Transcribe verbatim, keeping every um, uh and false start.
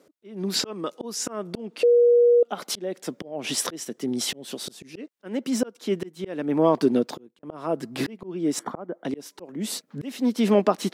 Et nous sommes au sein donc Artilect pour enregistrer cette émission sur ce sujet. Un épisode qui est dédié à la mémoire de notre camarade Grégory Estrade, alias Torlus, définitivement parti